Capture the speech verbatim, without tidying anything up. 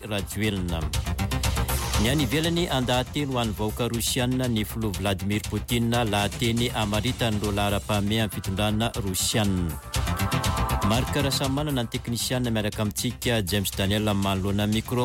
Rajoelina. Ny any ivelany andahatelo ho an'ny vahoaka Rosiana ny filoha Vladimir Poutine lahateny amaritany ireo laharam-pahamea amin'ny fitondrana Rosiana. Marc Rasamanana ny teknisiana miaraka amintsika James Daniel manoloana micro.